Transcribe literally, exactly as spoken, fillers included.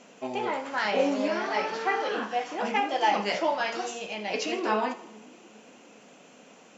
I think I might eh like try to invest you know try to like throw money and like maybe